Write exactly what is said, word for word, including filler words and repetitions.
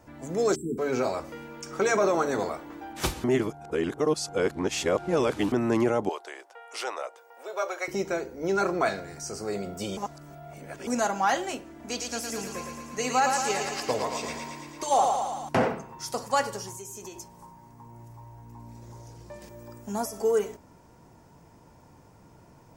В булочную побежала. Хлеба дома не было. Мир Тейлькросс нащапела именно не работает. Женат. Вы, бабы, какие-то ненормальные со своими ди. Вы нормальный? Вечно с рюмкой. Да и вообще. Что вообще? То, что хватит уже здесь сидеть. У нас горе.